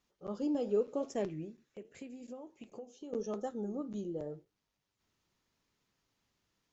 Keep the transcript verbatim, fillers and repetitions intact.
Henri Maillot, quant à lui, est pris vivant puis confié aux gendarmes mobiles.